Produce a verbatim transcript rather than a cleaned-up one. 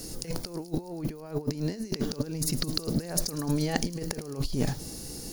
Héctor Hugo Ulloa Godínez, director del Instituto de Astronomía y Meteorología.